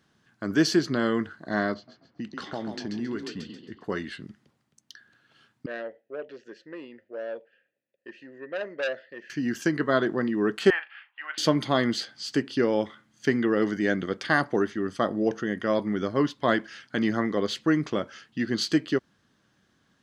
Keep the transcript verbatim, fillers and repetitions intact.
And this is known as the continuity equation. Now, what does this mean? Well, if you remember, if you think about it when you were a kid, you would sometimes stick your finger over the end of a tap, or if you were in fact watering a garden with a hose pipe and you haven't got a sprinkler, you can stick your